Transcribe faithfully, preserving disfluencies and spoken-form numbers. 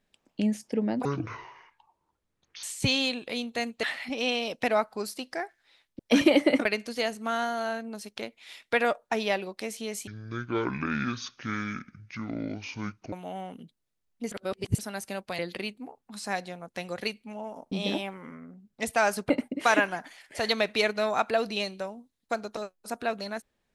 instrumento. Sí, intenté, eh, pero acústica, súper entusiasmada, no sé qué, pero hay algo que sí es innegable y es que yo soy como de personas que no pueden el ritmo, o sea, yo no tengo ritmo, ¿Ya? em, estaba súper para nada, o sea, yo me pierdo aplaudiendo cuando todos aplauden así.